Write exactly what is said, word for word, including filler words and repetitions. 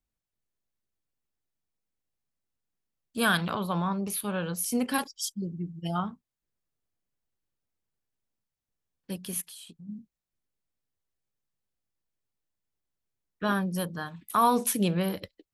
Yani o zaman bir sorarız. Şimdi kaç kişiyiz biz ya? Sekiz kişi. Bence de. Altı gibi